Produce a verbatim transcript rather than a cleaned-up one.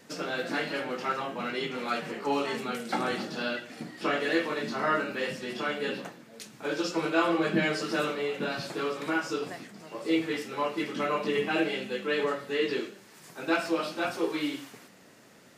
And a tank would turn up on an evening like a cold evening like tonight to try and get everyone into hurling, basically. Try and get. I was just coming down and my parents were telling me that there was a massive increase in the amount of people turning up to the academy and the great work they do. And that's what that's what we